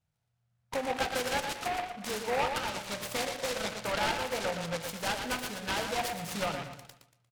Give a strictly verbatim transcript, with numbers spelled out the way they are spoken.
Como catedrático llegó a ejercer el rectorado de la Universidad Nacional de Asunción.